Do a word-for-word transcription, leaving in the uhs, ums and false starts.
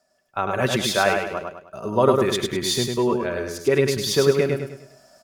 Um, and as you say, like, a lot of this could be as simple as getting some silicon,